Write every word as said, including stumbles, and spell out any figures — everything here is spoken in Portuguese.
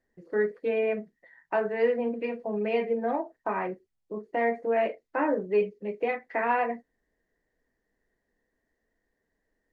porque às vezes a gente fica com medo e não faz. O certo é fazer, meter a cara.